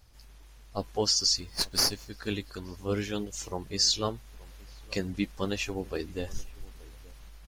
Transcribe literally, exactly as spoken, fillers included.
Apostasy, specifically conversion from Islam, can be punishable by death.